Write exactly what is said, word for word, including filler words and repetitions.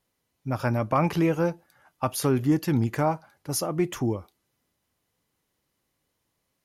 Nach einer Banklehre absolvierte Mika das Abitur.